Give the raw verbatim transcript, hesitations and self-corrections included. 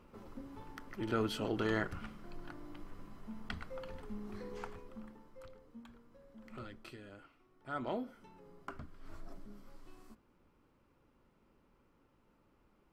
Reload's all there. Like uh, ammo.